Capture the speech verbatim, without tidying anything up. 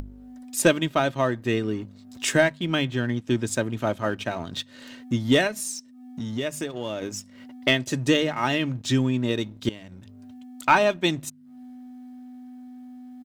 seventy-five Hard Daily, tracking my journey through the seventy-five Hard Challenge. Yes, yes it was. And today I am doing it again. I have been... T-